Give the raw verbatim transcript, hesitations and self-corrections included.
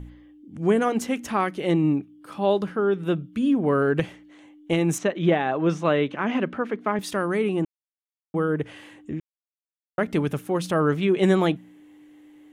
went on TikTok and called her the B word and said, yeah, it was like, I had a perfect five-star rating and the word directed with a four-star review. And then like